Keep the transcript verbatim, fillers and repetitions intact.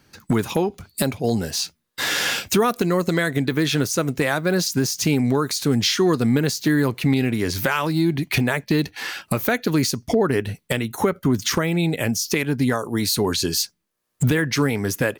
with hope and wholeness. Throughout the North American Division of Seventh-day Adventists, this team works to ensure the ministerial community is valued, connected, effectively supported, and equipped with training and state-of-the-art resources. Their dream is that